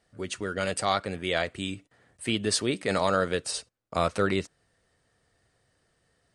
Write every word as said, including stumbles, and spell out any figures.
which we're going to talk in the V I P feed this week in honor of its uh, thirtieth